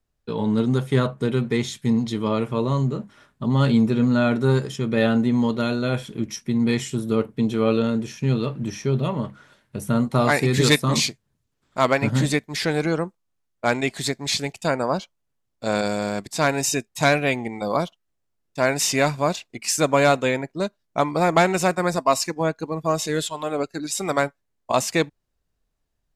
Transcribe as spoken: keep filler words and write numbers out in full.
Onların da fiyatları beş bin civarı falandı. Ama indirimlerde şu beğendiğim modeller üç bin beş yüz dört bin civarlarına düşünüyordu, düşüyordu ama ya sen Ben tavsiye ediyorsan. iki yüz yetmiş. Ha, ben Aha, iki yüz yetmiş öneriyorum. Bende iki yüz yetmişin iki tane var. Ee, bir tanesi ten renginde var. Bir tane siyah var. İkisi de bayağı dayanıklı. Ben, ben ben de zaten mesela basketbol ayakkabını falan seviyorsan onlara bakabilirsin de ben basketbol